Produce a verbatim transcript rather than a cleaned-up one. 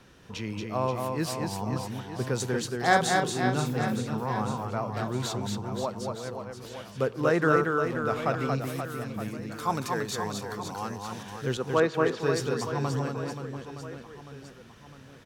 of Islam, because there's absolutely nothing in the Quran about Jerusalem whatsoever. But later, in the Hadith, the commentaries on the Quran, there's a place where it says that Muhammad